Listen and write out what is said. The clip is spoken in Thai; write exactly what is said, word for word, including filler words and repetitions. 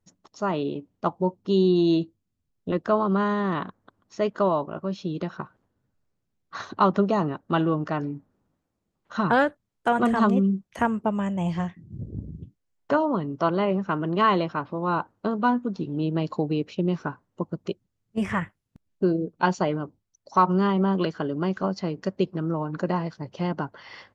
ใส่ตอกโบกีแล้วก็มาม่าไส้กรอกแล้วก็ชีสอะค่ะเอาทุกอย่างอะมารวมกันค่ะแล้วตอนมันททำนี่ำ ทำประมาณไหนคะก็เหมือนตอนแรกนะคะมันง่ายเลยค่ะเพราะว่าเออบ้านคุณหญิงมีไมโครเวฟใช่ไหมคะปกตินี่ค่ะคืออาศัยแบบความง่ายมากเลยค่ะหรือไม่ก็ใช้กระติกน้ำร้อนก็ได้ค่ะแค่แบบ